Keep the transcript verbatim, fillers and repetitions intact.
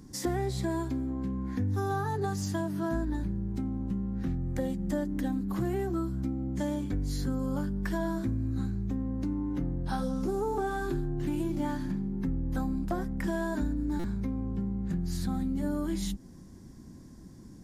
Seja lá na savana, deita tranquilo em sua cama. A lua brilha tão bacana, sonho